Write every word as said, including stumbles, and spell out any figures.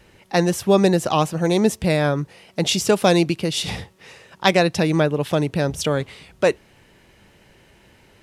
And this woman is awesome. Her name is Pam. And she's so funny because she, I got to tell you my little funny Pam story. But